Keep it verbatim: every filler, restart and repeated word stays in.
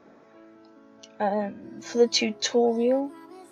um, for the tutorial.